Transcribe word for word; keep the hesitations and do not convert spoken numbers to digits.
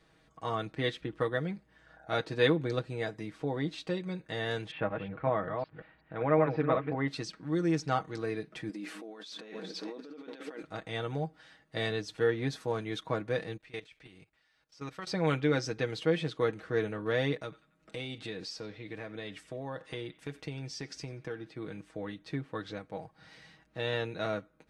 on P H P programming. Uh, today we'll be looking at the for each statement and shuffling cards. And what I want to say about for each is really is not related to the for statement. It's a little bit of a different uh, animal, and it's very useful and used quite a bit in P H P. So the first thing I want to do as a demonstration is go ahead and create an array of ages. So you could have an age four, eight, fifteen, sixteen, thirty-two, and forty-two, for example. And uh,